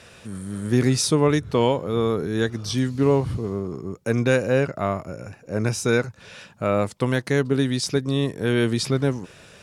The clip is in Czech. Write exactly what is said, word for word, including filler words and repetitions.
vyrýsovali to, jak dřív bylo N D R a N S R, v tom, jaké byly výslední, výsledné